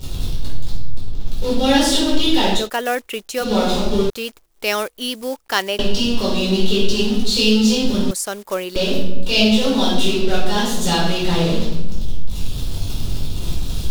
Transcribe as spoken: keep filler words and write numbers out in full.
উপৰাষ্ট্ৰপতিৰ কাৰ্যকালৰ তৃতীয় বৰ্ষপূৰ্তিত তেওঁৰ ই-বুক কানেক্টিং কমিউনিকেটিং চেঞ্জিং উন্মোচন কৰিলে কেন্দ্ৰীয় মন্ত্ৰী প্ৰকাশ জাভড়েকাৰে।